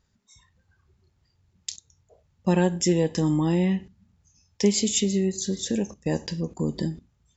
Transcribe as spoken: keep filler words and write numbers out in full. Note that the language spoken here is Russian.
парад девятого мая тысяча девятьсот сорок пятого года